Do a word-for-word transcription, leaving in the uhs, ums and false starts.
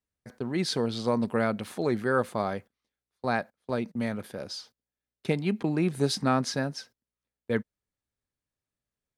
the resources on the ground to fully verify flat flight manifests. Can you believe this nonsense? That